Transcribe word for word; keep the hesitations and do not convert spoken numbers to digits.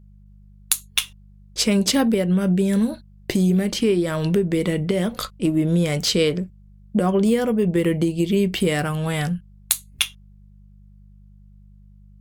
Ceng cabit mabino, pii matye yamo bebedo adek i wi mia acel, dok liero bebedo digri piero ang'wen.